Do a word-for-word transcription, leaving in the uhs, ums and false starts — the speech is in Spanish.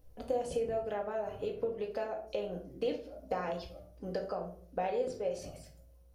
Esta parte ha sido grabada y publicada en deep dive punto com varias veces.